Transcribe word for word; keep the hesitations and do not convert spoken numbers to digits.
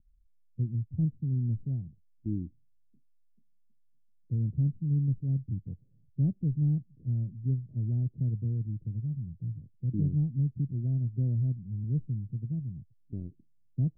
They intentionally misled. Mm. They intentionally misled people. That does not uh, give a lot of credibility to the government, does it? That mm. does not make people want to go ahead and listen to the government. Right. That's